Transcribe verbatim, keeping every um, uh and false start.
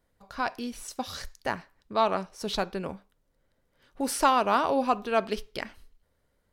Hva i svarte var det som skjedde nå? Hun sa det, og hun hadde det blikket.